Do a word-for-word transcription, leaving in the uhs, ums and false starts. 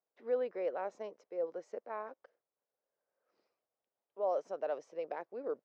really great last night to be able to sit back. Well, it's not that I was sitting back. We were